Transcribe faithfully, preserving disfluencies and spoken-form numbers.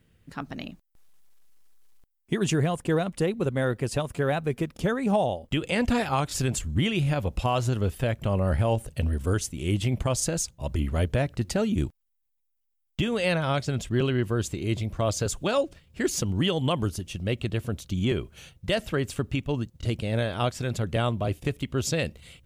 Company. Here is your healthcare update with America's healthcare advocate, Carrie Hall. Do antioxidants really have a positive effect on our health and reverse the aging process? I'll be right back to tell you. Do antioxidants really reverse the aging process? Well, here's some real numbers that should make a difference to you. Death rates for people that take antioxidants are down by fifty percent.